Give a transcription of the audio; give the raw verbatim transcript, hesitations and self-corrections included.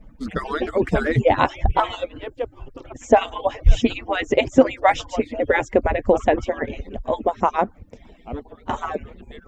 Going okay. Yeah. Um, so she was instantly rushed to Nebraska Medical Center in Omaha. Um,